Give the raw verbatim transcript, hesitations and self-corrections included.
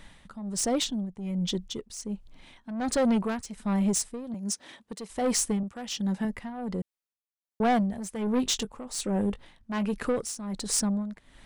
conversation with the injured gypsy, and not only gratify his feelings, but efface the impression of her cowardice. When, as they reached a crossroad, Maggie caught sight of someone